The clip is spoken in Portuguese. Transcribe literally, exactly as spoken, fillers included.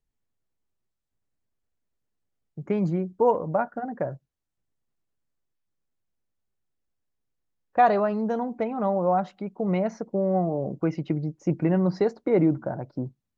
Entendi. Pô, bacana, cara. Cara, eu ainda não tenho, não. Eu acho que começa com, com esse tipo de disciplina no sexto período, cara, aqui.